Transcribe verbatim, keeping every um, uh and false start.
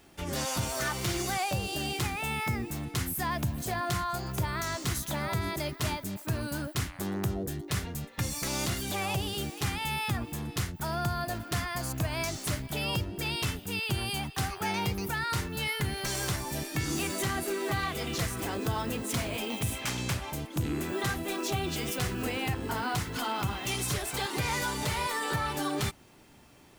It takes. Nothing changes when we're apart. It's just a little bit longer.